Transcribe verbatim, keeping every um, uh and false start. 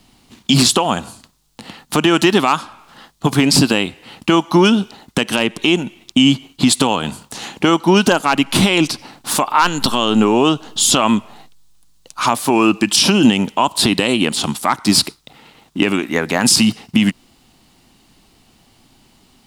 i historien. For det er jo det, det var på pinsedag. Det var Gud, der greb ind i historien. Det var Gud, der radikalt forandrede noget, som har fået betydning op til i dag, jamen, som faktisk, jeg vil, jeg vil gerne sige, vi